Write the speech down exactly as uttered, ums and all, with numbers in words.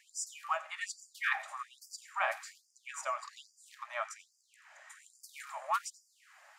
when it is correct, when it is correct, the stone is on the outside. But once